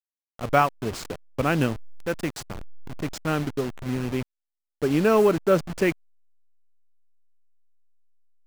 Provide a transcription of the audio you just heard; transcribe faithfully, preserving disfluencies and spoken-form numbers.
about this stuff. But I know that takes time. It takes time to build community. But you know what it doesn't take?